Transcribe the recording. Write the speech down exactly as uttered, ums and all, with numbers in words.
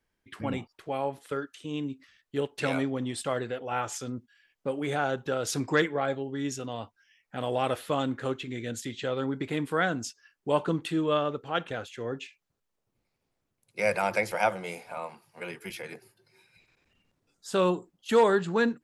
twenty twelve, thirteen. You'll tell yeah. me when you started at Lassen, but we had uh, some great rivalries and a, and a lot of fun coaching against each other. And we became friends. Welcome to uh, the podcast, George. Yeah, Don, thanks for having me. Um, really appreciate it. So George, when,